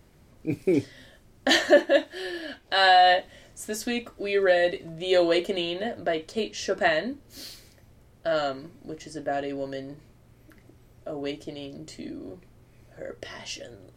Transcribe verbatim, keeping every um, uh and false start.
uh, so this week we read The Awakening by Kate Chopin, um, which is about a woman awakening to her passion.